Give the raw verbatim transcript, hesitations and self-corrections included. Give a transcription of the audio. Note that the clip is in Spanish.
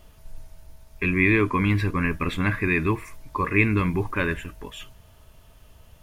El video comienza con el personaje de Duff corriendo en busca de su esposo.